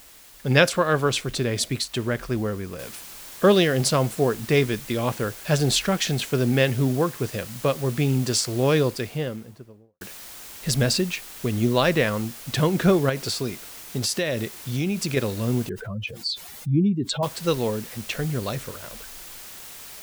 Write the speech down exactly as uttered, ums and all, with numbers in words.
And that's where our verse for today speaks directly where we live. Earlier in Psalm four, David, the author, has instructions for the men who worked with him, but were being disloyal to him and to the Lord. His message? When you lie down, don't go right to sleep. Instead, you need to get alone with your conscience. You need to talk to the Lord and turn your life around.